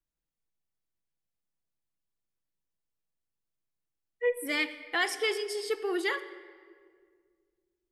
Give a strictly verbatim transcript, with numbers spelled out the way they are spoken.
Pois é, eu acho que a gente, tipo, já